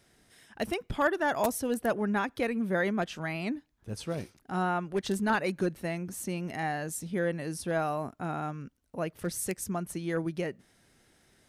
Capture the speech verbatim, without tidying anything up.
I think part of that also is that we're not getting very much rain. That's right. Um, which is not a good thing, seeing as here in Israel, um, like for six months a year, we get